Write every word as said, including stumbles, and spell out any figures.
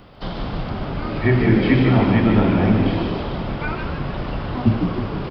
refletir na vida da gente.